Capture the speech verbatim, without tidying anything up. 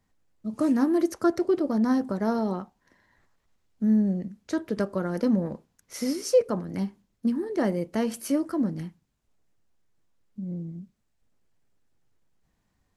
わかんない。あんまり使ったことがないから、うん、ちょっとだから、でも、涼しいかもね。日本では絶対必要かもね。うん。